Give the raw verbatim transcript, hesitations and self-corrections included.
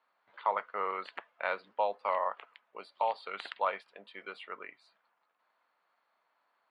Calicos as Baltar was also spliced into this release.